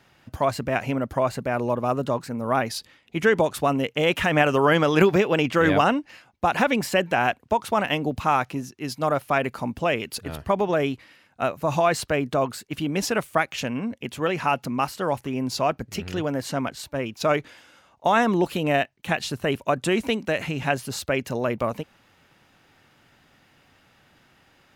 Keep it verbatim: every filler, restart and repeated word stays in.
A price about him and a price about a lot of other dogs in the race. He drew box one. The air came out of the room a little bit when he drew yep. one. But having said that, box one at Angle Park is is not a fait accompli. It's, no. it's probably... Uh, for high-speed dogs, if you miss it a fraction, it's really hard to muster off the inside, particularly mm-hmm. when there's so much speed. So I am looking at Catch the Thief. I do think that he has the speed to lead, but I think